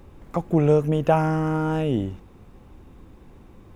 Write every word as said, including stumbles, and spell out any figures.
ก็กูเลิกไม่ได้